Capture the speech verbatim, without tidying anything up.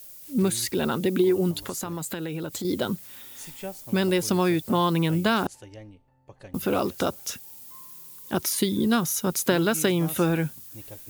musklerna. Det blir ju ont på samma ställe hela tiden. Men det som var utmaningen där, för allt att, att synas och att ställa sig inför